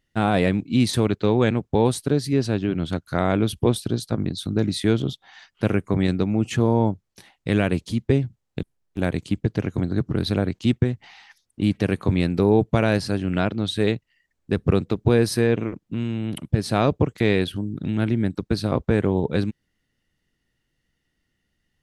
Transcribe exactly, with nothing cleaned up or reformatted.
Ah, y, hay- y sobre todo, bueno, postres y desayunos. Acá los postres también son deliciosos. Te recomiendo mucho el arequipe. El el arequipe, te recomiendo que pruebes el arequipe. Y te recomiendo para desayunar, no sé, de pronto puede ser mm, pesado porque es un, un alimento pesado, pero es